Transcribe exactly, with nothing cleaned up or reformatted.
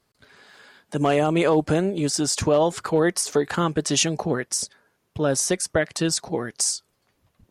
The Miami Open uses twelve courts for competition courts, plus six practice courts.